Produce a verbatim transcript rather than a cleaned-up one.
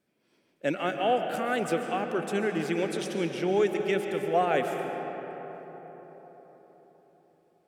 And all kinds of opportunities. He wants us to enjoy the gift of life.